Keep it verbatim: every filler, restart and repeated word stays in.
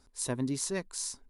seventy-six.